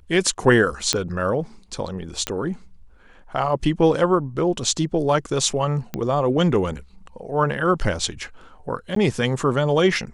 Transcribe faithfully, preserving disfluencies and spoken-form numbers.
"It's queer," said Merrill, telling me the story. "How people ever built a steeple like this one without a window in it, or an air passage, or anything for ventilation.